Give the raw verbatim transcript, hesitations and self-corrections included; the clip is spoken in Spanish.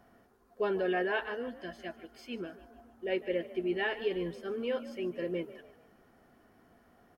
Cuando la edad adulta se aproxima, la hiperactividad y el insomnio se incrementan.